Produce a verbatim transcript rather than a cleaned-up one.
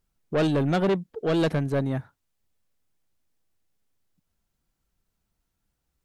ولا المغرب ولا تنزانيا؟